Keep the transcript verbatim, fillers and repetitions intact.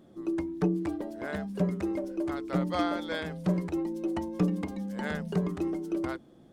Àtàbálẹ̀.